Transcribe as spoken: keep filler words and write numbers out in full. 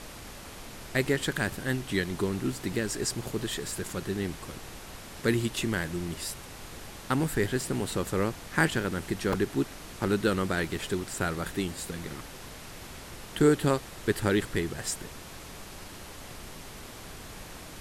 اگرچه قطعاً جیانی گندوز دیگه از اسم خودش استفاده نمی‌کنه، ولی هیچی معلوم نیست. اما فهرست مسافرها هر چقدر که جالب بود، حالا دانا برگشته بود سر وقت اینستاگرام. تویوتا به تاریخ پیوسته.